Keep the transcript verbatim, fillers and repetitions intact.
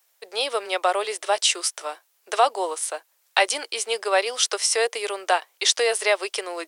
Дней во мне боролись два чувства, два голоса. Один из них говорил, что все это ерунда, и что я зря выкинула